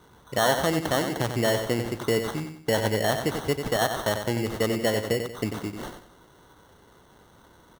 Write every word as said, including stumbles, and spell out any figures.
Gerade die Krankenkassenleistungsbezirken wäre der erste Schritt zur Abschaffung des Solidaritätsprinzips.